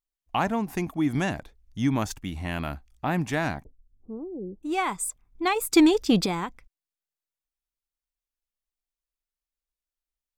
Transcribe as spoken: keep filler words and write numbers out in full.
I don't think we've met. You must be Hannah. I'm Jack. Hmm. Yes. Nice to meet you, Jack.